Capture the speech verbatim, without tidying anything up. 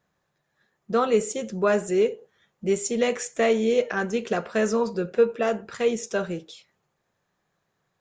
Dans les sites boisés, des silex taillés indiquent la présence de peuplades préhistoriques.